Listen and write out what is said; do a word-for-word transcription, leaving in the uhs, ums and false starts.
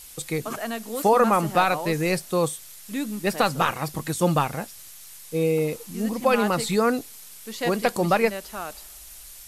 que forman parte de estos, de estas barras, porque son barras. Eh, un grupo de animación cuenta con varias